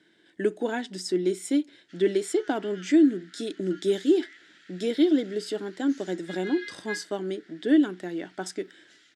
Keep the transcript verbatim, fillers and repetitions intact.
Le courage de se laisser, de laisser pardon, Dieu nous, gu- nous guérir, guérir les blessures internes pour être vraiment transformés de l'intérieur. Parce que